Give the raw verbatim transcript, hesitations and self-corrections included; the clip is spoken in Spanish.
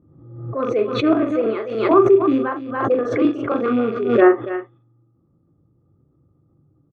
Cosechó reseñas positivas de los críticos de música.